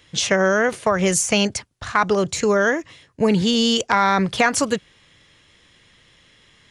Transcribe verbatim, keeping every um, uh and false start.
for his Saint Pablo tour when he um, canceled the